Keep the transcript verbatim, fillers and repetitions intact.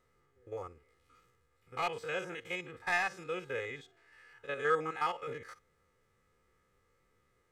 one. The Bible says, and it came to pass in those days that there went out a